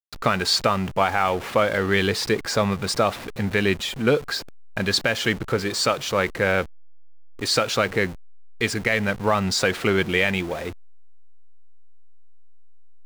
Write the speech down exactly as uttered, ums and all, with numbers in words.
kind of stunned by how photorealistic some of the stuff in Village looks, and especially because it's such like a it's such like a it's a game that runs so fluidly anyway.